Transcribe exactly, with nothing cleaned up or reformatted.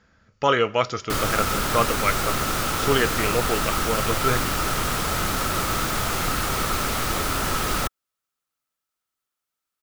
Paljon vastustusta herättänyt kaatopaikka suljettiin lopulta vuonna tuhatyhdeksänsataayhdeksänkymmentä.